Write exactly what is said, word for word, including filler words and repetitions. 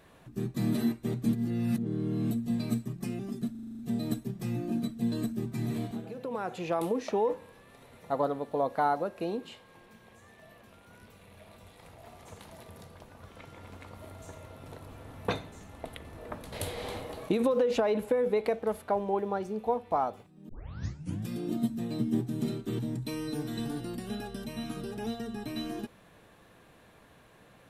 Aqui o tomate já murchou. Agora eu vou colocar água quente. E vou deixar ele ferver, que é para ficar um molho mais encorpado.